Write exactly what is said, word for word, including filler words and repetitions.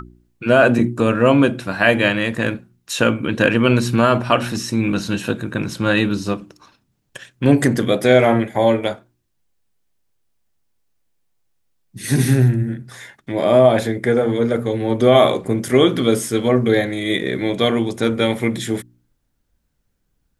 لا دي اتكرمت في حاجة، يعني هي كانت شاب تقريبا اسمها بحرف السين، بس مش فاكر كان اسمها ايه بالظبط. ممكن تبقى طايرة عن الحوار ده. اه عشان كده بقول لك هو موضوع كنترولد، بس برضه يعني موضوع الروبوتات ده المفروض يشوف.